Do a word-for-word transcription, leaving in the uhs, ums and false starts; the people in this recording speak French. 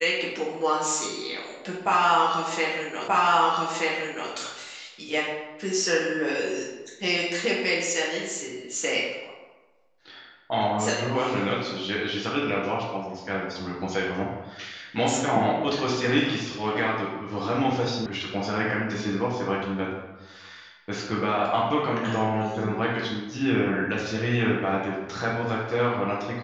Et que pour moi, c'est, on peut pas refaire une autre, pas refaire une autre. Il y a qu'une seule euh, très, très belle série, c'est c'est elle, quoi. En, je Ça- vois, je note. J'ai- J'essaierai de la voir, je pense, dans ce cas, si tu me le conseilles vraiment. Mais en tout cas, en autre série qui se regarde vraiment facilement, que je te conseillerais quand même d'essayer de voir, c'est Breaking Bad. Parce que, bah, un peu comme dans Prison Break que tu me dis, euh, la série, euh, bah, a de très bons acteurs, l'intrigue